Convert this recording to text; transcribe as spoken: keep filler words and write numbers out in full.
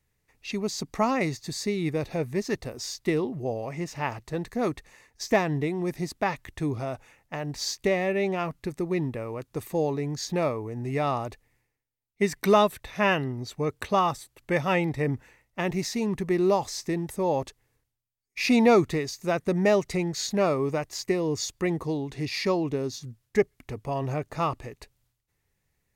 She was surprised to see that her visitor still wore his hat and coat, standing with his back to her, and staring out of the window at the falling snow in the yard. His gloved hands were clasped behind him, and he seemed to be lost in thought. She noticed that the melting snow that still sprinkled his shoulders dripped upon her carpet.